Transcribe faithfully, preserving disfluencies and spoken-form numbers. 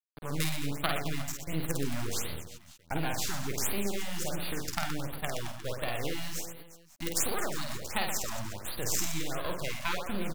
remaining fragments into the ocean. I'm not sure which thing it is. I'm sure time will tell what that is. It's sort of like a test almost to see, you know, okay, how can we